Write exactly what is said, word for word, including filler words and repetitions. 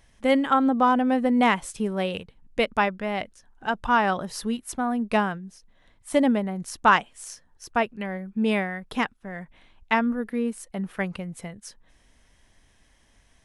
Then on the bottom of the nest he laid, bit by bit, a pile of sweet-smelling gums, cinnamon and spice, spikenard, myrrh, camphor, ambergris, and frankincense.